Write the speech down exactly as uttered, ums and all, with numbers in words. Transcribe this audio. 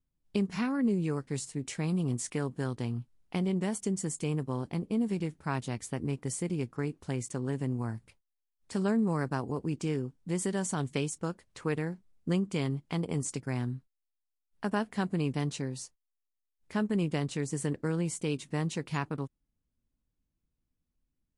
Empower New Yorkers through training and skill building, and invest in sustainable and innovative projects that make the city a great place to live and work. To learn more about what we do, visit us on Facebook, Twitter, LinkedIn, and Instagram. About Company Ventures. Company Ventures is an early-stage venture capital